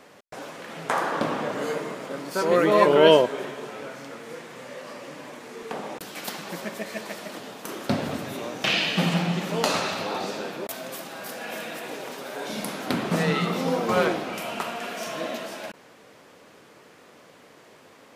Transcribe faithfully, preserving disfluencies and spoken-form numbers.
seventy-four. Hey, good work.